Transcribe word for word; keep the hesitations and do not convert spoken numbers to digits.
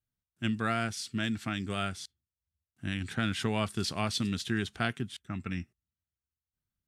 and brass magnifying glass and trying to show off this awesome mysterious package company.